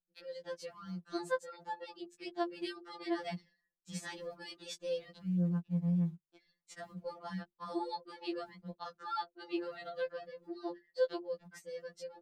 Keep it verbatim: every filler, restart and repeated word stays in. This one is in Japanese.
彼女たちは観察のためにつけたビデオカメラで実際に目撃しているというわけで、しかも今回、青ウミガメと赤ウミガメの中でも、ちょっとこう特性が違っ